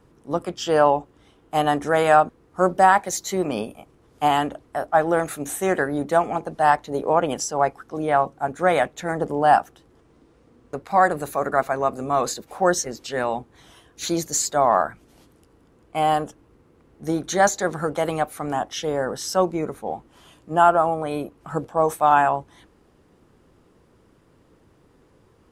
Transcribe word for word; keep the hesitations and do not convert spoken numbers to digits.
look at Jill and Andrea. Her back is to me, and I learned from theater, you don't want the back to the audience, so I quickly yelled, Andrea, turn to the left. The part of the photograph I love the most, of course, is Jill. She's the star. And the gesture of her getting up from that chair was so beautiful. Not only her profile,